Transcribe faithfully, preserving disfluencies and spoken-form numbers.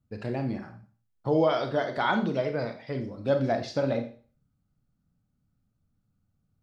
ده كلام يا عم. هو ج ج عنده لعيبة حلوة، جاب ل اشترى لعيبة